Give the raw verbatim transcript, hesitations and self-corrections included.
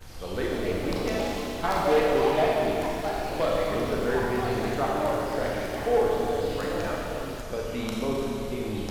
The Labor Day weekend, I'm glad to be back here. But it was a very busy tropical attraction, of course, right now. But the most